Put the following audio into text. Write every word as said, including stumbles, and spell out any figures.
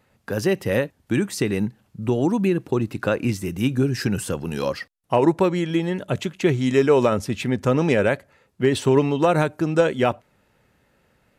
Gazete, Brüksel'in doğru bir politika izlediği görüşünü savunuyor. Avrupa Birliği'nin açıkça hileli olan seçimi tanımayarak ve sorumlular hakkında yap